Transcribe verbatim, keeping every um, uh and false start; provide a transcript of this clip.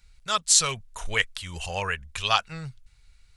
Not so quick, you horrid glutton.